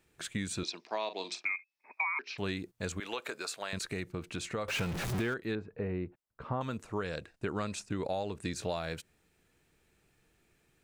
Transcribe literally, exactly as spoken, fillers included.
excuses and problems. Actually, as we look at this landscape of destruction, there is a common thread that runs through all of these lives.